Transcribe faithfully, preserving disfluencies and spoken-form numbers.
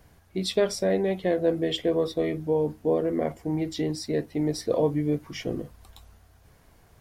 هیچوقت سعی نکردم بهش لباسهای با بار مفهومی جنسیتی مثل آبی بپوشونم.